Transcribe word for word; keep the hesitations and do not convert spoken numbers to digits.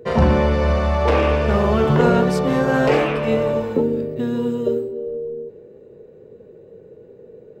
No one loves me like you do.